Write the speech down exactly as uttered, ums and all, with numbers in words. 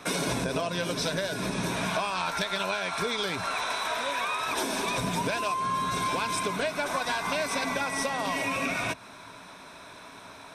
And Nadia looks ahead. Ah, taken away cleanly. Lennox wants to make up for that miss and does so.